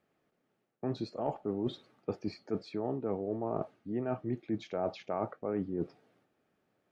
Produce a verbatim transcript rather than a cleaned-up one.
Uns ist auch bewusst, dass die Situation der Roma je nach Mitgliedstaat stark variiert.